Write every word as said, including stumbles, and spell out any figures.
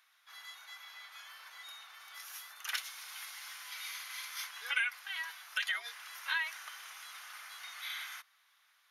Thank you. Bye.